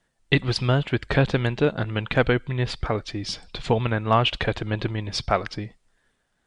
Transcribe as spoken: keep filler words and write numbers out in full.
It was merged with Kerteminde and Munkebo municipalities to form an enlarged Kerteminde municipality.